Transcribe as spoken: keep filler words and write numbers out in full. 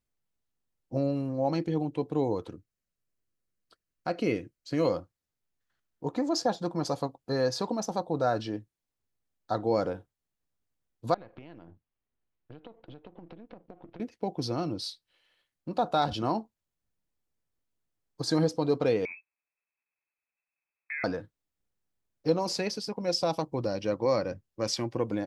Um homem perguntou para o outro: Aqui, senhor, o que você acha de eu começar a facu- eh, se eu começar a faculdade agora, vale a pena? Eu já tô, já tô com trinta e pouco- trinta e poucos anos. Não tá tarde, não? O senhor respondeu para ele: Olha, eu não sei se você começar a faculdade agora vai ser um problema,